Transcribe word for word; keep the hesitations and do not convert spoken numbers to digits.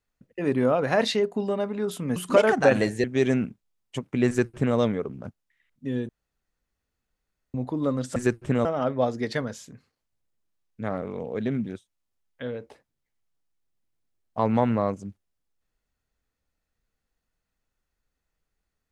Ne veriyor abi? Her şeye kullanabiliyorsun mesela. Tuz Ne karabiber kadar? biberin çok bir lezzetini alamıyorum ben. e, mu kullanırsan Lezzetini al abi vazgeçemezsin. ha, öyle mi diyorsun? Evet. Almam lazım.